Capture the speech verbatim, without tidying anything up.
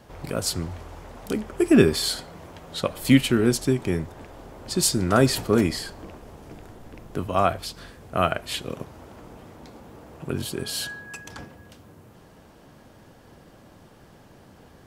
You got some, look, look at this. It's all futuristic and it's just a nice place. The vibes. Alright, so what is this?